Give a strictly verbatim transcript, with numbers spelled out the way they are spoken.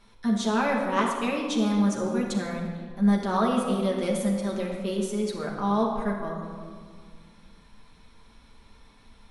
A jar of raspberry jam was overturned, and the dollies ate of this until their faces were all purple.